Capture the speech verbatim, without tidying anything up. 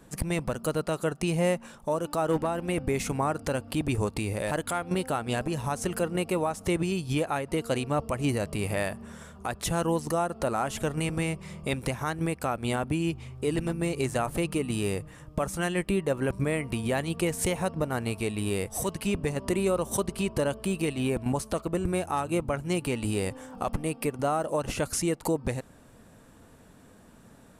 में बरकत अता करती है और कारोबार में बेशुमार तरक्की भी होती है। हर काम में कामयाबी हासिल करने के वास्ते भी ये आयत करीमा पढ़ी जाती है। अच्छा रोज़गार तलाश करने में, इम्तिहान में कामयाबी, इल्म में इजाफे के लिए, पर्सनालिटी डेवलपमेंट यानी कि सेहत बनाने के लिए, ख़ुद की बेहतरी और ख़ुद की तरक्की के लिए, मुस्तकबिल में आगे बढ़ने के लिए, अपने किरदार और शख्सियत को बेहतर